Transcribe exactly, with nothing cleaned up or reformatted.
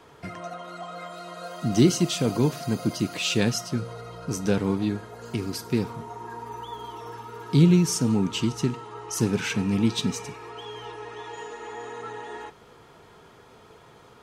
Десять шагов на пути к счастью, здоровью и успеху. Или самоучитель совершенной личности.